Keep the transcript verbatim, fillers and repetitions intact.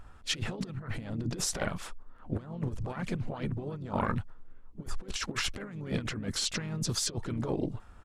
She held in her hand a distaff, wound with black and white woolen yarn, with which were sparingly intermixed strands of silk and gold.